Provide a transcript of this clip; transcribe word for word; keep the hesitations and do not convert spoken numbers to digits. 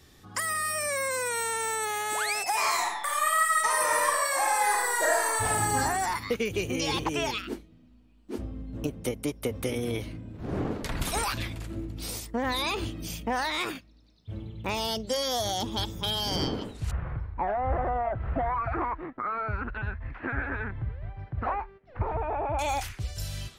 Itu, itu, itu.